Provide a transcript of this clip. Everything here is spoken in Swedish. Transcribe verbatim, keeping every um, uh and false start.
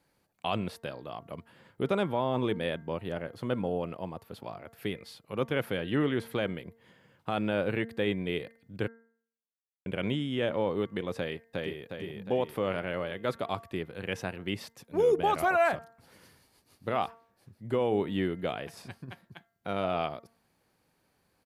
anställd av dem, utan en vanlig medborgare som är mån om att försvaret finns. Och då träffade jag Julius Fleming. Han ryckte in i etthundranio och utbildade sig till, till båtförare och är ganska aktiv reservist. Woo, båtförare! Också. Bra. Go you guys. uh,